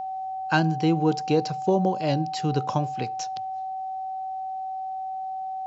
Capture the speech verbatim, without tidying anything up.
and they would get a formal end to the conflict.